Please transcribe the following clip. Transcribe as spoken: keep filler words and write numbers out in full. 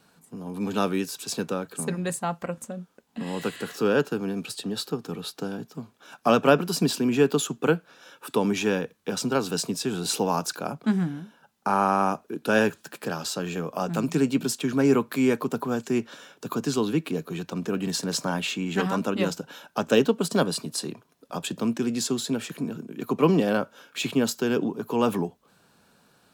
No, možná víc, přesně tak. No. sedmdesát procent. No, tak, tak to je, to je prostě město, to roste, je to. Ale právě proto si myslím, že je to super v tom, že já jsem teda z vesnice, ze Slovácka, mm-hmm. a to je krása, že jo, ale tam ty lidi prostě už mají roky jako takové ty, takové ty zlozvyky, jako že tam ty rodiny se nesnáší, že jo, tam ta rodina... Jo. A tady je to prostě na vesnici. A přitom ty lidi jsou si na všechny, jako pro mě, na všichni na stejné jako levelu.